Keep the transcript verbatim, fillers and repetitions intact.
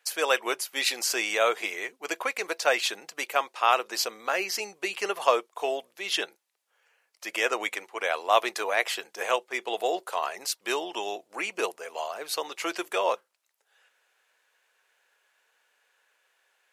It's Phil Edwards, Vision C E O here, with a quick invitation to become part of this amazing beacon of hope called Vision. Together we can put our love into action to help people of all kinds build or rebuild their lives on the truth of God.